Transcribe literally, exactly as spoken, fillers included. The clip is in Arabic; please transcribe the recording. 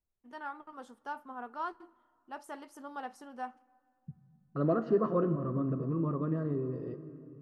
ده انا عمري ما شفتها في مهرجان لابسه اللبس اللي هم لابسينه ده. انا ما اعرفش ايه بقى حوار المهرجان ده، بيعملوا مهرجان يعني